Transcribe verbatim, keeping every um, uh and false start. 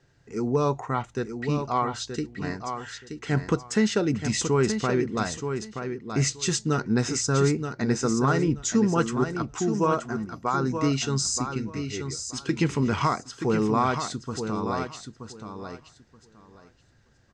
A well-crafted P R statement can potentially destroy his private life. It's just not necessary, and it's aligning too much with approval and validation-seeking behavior. Speaking from the heart for a large superstar like.